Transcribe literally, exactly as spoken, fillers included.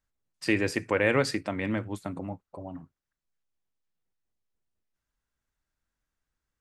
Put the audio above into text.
Sí, de superhéroes sí también me gustan, ¿cómo, cómo no?